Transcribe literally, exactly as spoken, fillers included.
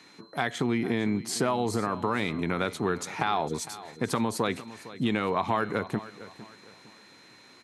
actually in cells in our brain. You know, that's where it's housed. It's almost like, you know, a hard... A